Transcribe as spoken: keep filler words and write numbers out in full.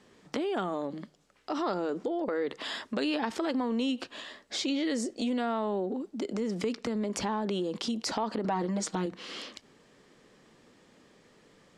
Damn. Oh, Lord. But yeah, I feel like Monique, she just, you know, th- this victim mentality and keep talking about it. And it's like,